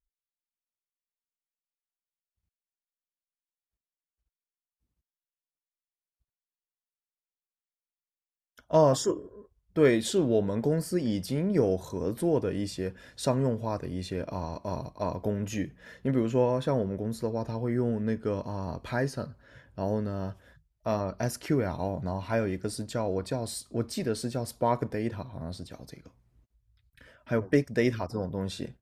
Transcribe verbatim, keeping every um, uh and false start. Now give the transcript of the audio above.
哦，是，对，是我们公司已经有合作的一些商用化的一些啊啊啊工具。你比如说像我们公司的话，它会用那个啊 Python，然后呢呃 S Q L，然后还有一个是叫我叫我记得是叫 Spark Data，好像是叫这个，还有 Big Data 这种东西。